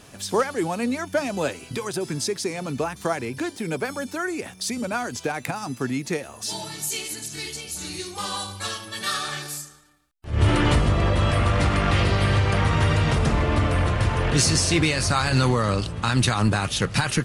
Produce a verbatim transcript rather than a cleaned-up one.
For everyone in your family. Doors open six a.m. on Black Friday, good through November thirtieth. See Menards dot com for details. Four seasons greetings to you all from Menards. This is C B S Eye on the World. I'm John Batchelor. Patrick